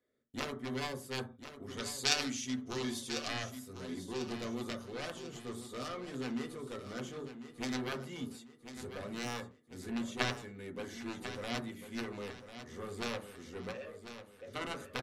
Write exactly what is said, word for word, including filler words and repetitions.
Я упивался ужасающей повестью Астона и был до того захвачен, что сам не заметил, как начал переводить, заполняя замечательные большие тетради фирмы Жозеф Жебе, которых